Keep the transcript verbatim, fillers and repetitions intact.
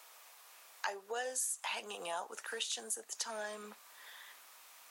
I was hanging out with Christians at the time,